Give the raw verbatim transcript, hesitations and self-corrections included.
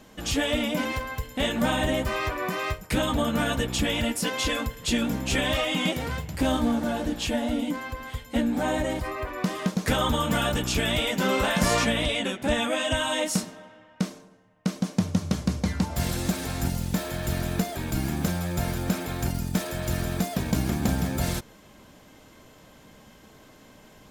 Train and ride it. Come on, ride the train. It's a choo-choo train. Come on, ride the train and ride it. Come on, ride the train, the last train to paradise.